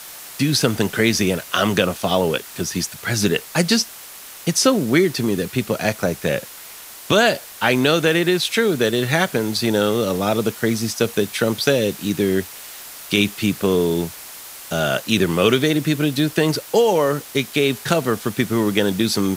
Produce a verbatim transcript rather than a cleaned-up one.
do something crazy and I'm going to follow it because he's the president. I just, it's so weird to me that people act like that. But I know that it is true that it happens. You know, a lot of the crazy stuff that Trump said either gave people, uh, either motivated people to do things, or it gave cover for people who were going to do some